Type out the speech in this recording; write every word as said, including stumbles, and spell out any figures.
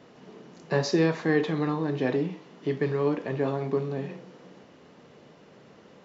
S A F Ferry Terminal and Jetty Eben Road and Jalan Boon Lay